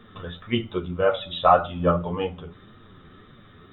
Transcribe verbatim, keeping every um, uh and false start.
Ha scritto diversi saggi di argomento.